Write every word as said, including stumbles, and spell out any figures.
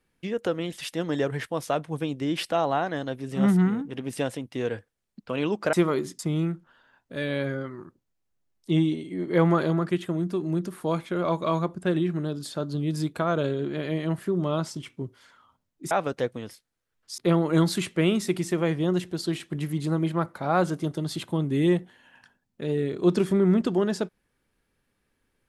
E também esse sistema, ele era o responsável por vender e instalar, né, na vizinhança, Uhum. na vizinhança inteira. Então ele lucrava. Sim, vai- sim. É, e é uma, é uma crítica muito, muito forte ao, ao capitalismo, né, dos Estados Unidos. E, cara, é, é é um filmaço, tipo. Até com isso. É um, é um suspense que você vai vendo as pessoas, tipo, dividindo a mesma casa, tentando se esconder. É, outro filme muito bom nessa